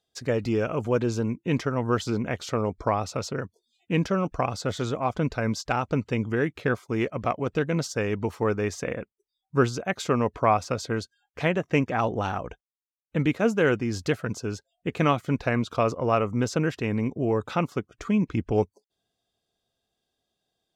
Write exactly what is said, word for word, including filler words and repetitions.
idea of what is an internal versus an external processor. Internal processors oftentimes stop and think very carefully about what they're going to say before they say it, versus external processors kind of think out loud. And because there are these differences, it can oftentimes cause a lot of misunderstanding or conflict between people.